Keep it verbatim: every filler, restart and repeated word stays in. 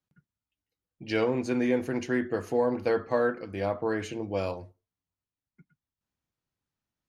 Jones and the infantry performed their part of the operation well.